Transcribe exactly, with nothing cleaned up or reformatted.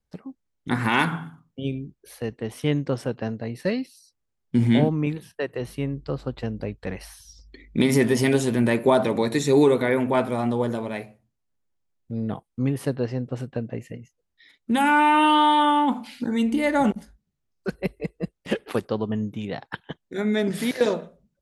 Ajá. mil setecientos setenta y seis o Ujú. mil setecientos ochenta y tres. mil setecientos setenta y cuatro, porque estoy seguro que había un cuatro dando vuelta por ahí. No, mil setecientos setenta y seis. ¡No! ¡Me mintieron! Fue todo mentira. ¡Me han mentido!